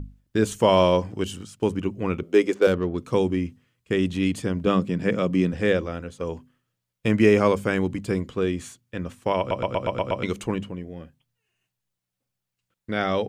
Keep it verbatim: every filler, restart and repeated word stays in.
this fall, which was supposed to be one of the biggest ever with Kobe, K G, Tim Duncan uh, being the headliner. So N B A Hall of Fame will be taking place in the fall of twenty twenty-one. Now,